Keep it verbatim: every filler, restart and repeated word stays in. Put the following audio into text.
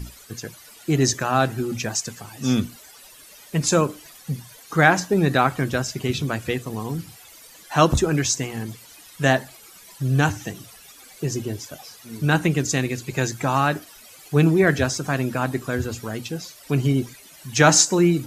It is God who justifies. Mm. And so grasping the doctrine of justification by faith alone helps you understand that nothing is against us. Mm. Nothing can stand against, because God, when we are justified and God declares us righteous, when he justly